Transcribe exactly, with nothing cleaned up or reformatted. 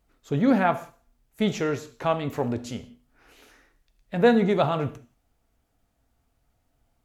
So you have features coming from the team. And then you give one hundred